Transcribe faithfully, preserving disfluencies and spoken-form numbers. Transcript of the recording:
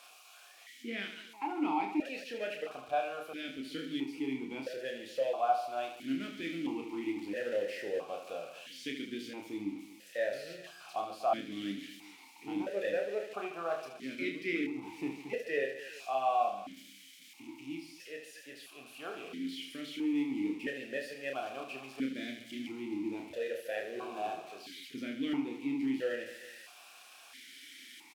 Yeah, I don't know. I think he's too much of a competitor for that, but certainly it's getting the best of him. You saw it last night. And I'm not big on the lip readings. You never know it's short, but uh, sick of this effing S on the sideline. Kind of that looked pretty directed. Yeah, it did. It did. Um, he's it's it's infuriating. It's frustrating. You have Jimmy missing him. I know Jimmy's got a bad injury. Maybe that played a factor in that because I've learned that injuries are.